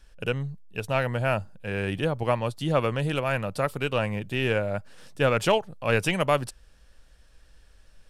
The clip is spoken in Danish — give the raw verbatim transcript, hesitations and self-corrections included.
af dem, jeg snakker med her øh, i det her program også, de har været med hele vejen, og tak for det, drenge. Det, er, det har været sjovt, og jeg tænker da bare, vi